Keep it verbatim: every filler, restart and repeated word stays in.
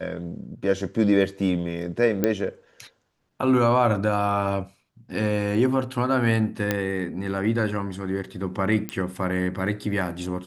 eh, mi piace più divertirmi. Te invece? Allora, guarda, eh, io fortunatamente nella vita diciamo, mi sono divertito parecchio a fare parecchi viaggi, soprattutto